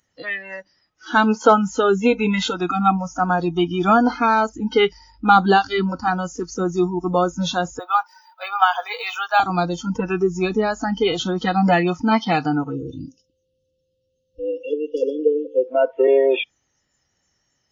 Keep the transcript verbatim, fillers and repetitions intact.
همسانسازی بیمه شدگان و مستمری بگیران هست، اینکه مبلغ متناسب سازی حقوق بازنشستگان آیا به مرحله اجرا در اومده، چون تعداد زیادی هستن که اشاره کردن دریافت نکردن. آقای اورینگ عزیز سلام داریم خدمت